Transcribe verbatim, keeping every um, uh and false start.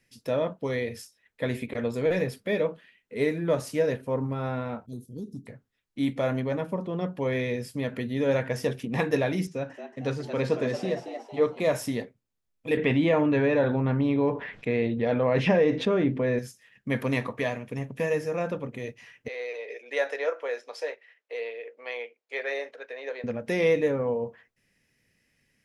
necesitaba pues calificar los deberes, pero él lo hacía de forma alfabética. Y para mi buena fortuna, pues mi apellido era casi al final de la lista, entonces por eso te decía, ¿yo qué hacía? Le pedía un deber a algún amigo que ya lo haya hecho y pues me ponía a copiar, me ponía a copiar ese rato porque eh, el día anterior, pues no sé, eh, me quedé entretenido viendo la tele o